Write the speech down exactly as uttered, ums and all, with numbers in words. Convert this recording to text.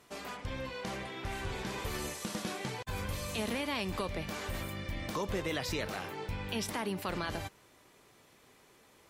Herrera en COPE. COPE de la Sierra. Estar informado.